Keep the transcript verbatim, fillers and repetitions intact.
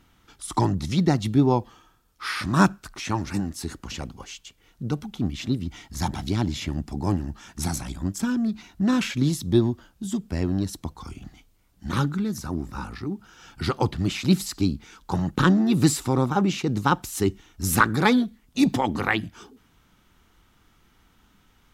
skąd widać było szmat książęcych posiadłości. Dopóki myśliwi zabawiali się pogonią za zającami, nasz lis był zupełnie spokojny. Nagle zauważył, że od myśliwskiej kompanii wysforowały się dwa psy. Zagraj i pograj.